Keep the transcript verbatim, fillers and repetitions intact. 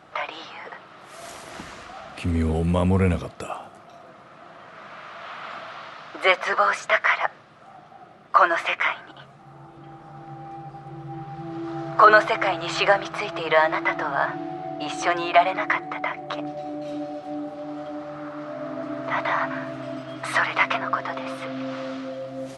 た理由。君を守れなかった。絶望したから。この世界にこの世界にしがみついているあなたとは一緒にいられなかっただけ。ただそれだけのことです。